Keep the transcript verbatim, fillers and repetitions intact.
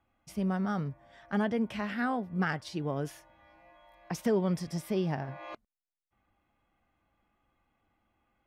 see my mum, and I didn't care how mad she was. I still wanted to see her.